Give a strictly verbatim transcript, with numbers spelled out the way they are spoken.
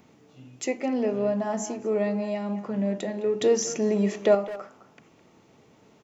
Chicken liver, Nasi Goreng Ayam Kunyit, and Lotus Leaf Duck.